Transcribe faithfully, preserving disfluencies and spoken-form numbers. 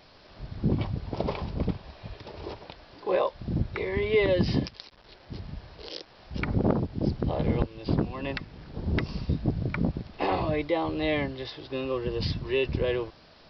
Well, here he is. Spotted him this morning. Way down there, and just was going to go to this ridge right over.